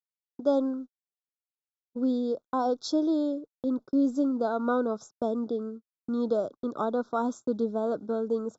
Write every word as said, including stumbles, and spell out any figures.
then we are actually increasing the amount of spending needed in order for us to develop buildings